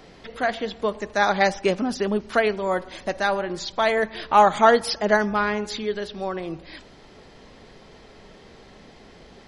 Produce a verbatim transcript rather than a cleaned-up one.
Precious book that thou hast given us. And we pray, Lord, that thou would inspire our hearts and our minds here this morning.